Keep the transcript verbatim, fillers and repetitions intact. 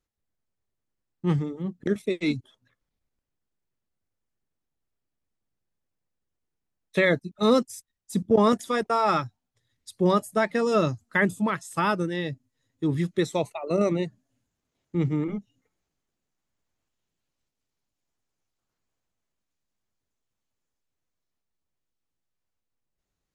Uhum, perfeito. Certo. Antes, se pôr antes vai dar. Se pôr antes dá aquela carne fumaçada, né? Eu vi o pessoal falando, né? Uhum.